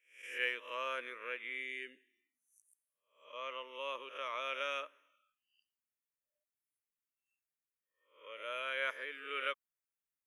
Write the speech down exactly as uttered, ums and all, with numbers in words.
الشيطان الرجيم. قال الله تعالى: ولا يحل لكم